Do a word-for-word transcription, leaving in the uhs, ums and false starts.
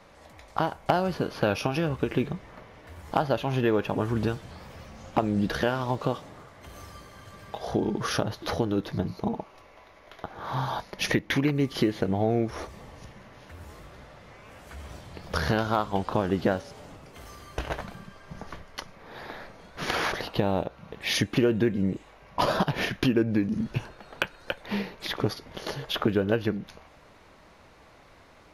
Ah, ah ouais, ça, ça a changé Rocket League. Hein. Ah, ça a changé les voitures, moi je vous le dis. Ah, mais du très rare encore. Gros, je suis astronaute maintenant. Je fais tous les métiers, ça me rend ouf. Très rare encore les gars. Pff, les gars, je suis pilote de ligne. Je suis pilote de ligne. je, je conduis un avion.